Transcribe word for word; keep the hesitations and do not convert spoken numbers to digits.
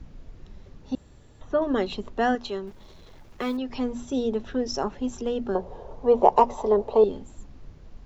He loved so much Belgium, and you can see the fruits of his labor with the excellent players.